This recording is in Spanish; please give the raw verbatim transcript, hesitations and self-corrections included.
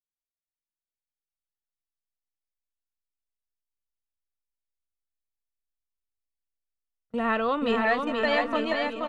Claro, mi hija siempre está allá escondida.